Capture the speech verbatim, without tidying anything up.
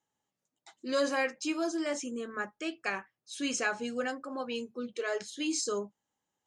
Los archivos de la Cinemateca Suiza figuran como bien cultural suizo.